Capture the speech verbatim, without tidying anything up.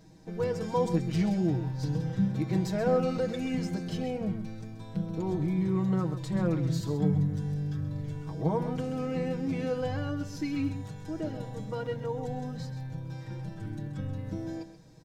Wears the most of jewels. You can tell that he's the king, though he'll never tell you so. I wonder if he'll ever see what everybody knows.